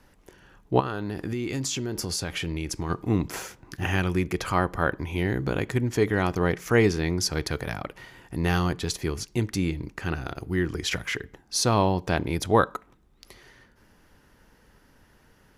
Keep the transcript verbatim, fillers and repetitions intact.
One, the instrumental section needs more oomph. I had a lead guitar part in here, but I couldn't figure out the right phrasing, so I took it out. And now it just feels empty and kind of weirdly structured. So that needs work.